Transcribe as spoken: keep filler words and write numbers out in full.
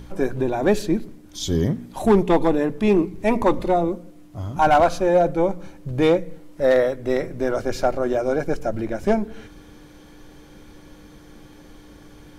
de la BESIR, sí, junto con el pin encontrado, ajá, a la base de datos de, eh, de, de los desarrolladores de esta aplicación.